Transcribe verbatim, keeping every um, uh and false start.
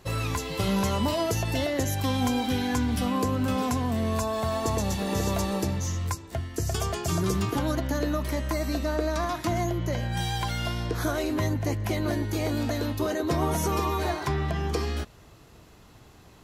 Vamos descubriéndonos. No importa lo que te diga la gente, hay mentes que no entienden tu hermosura.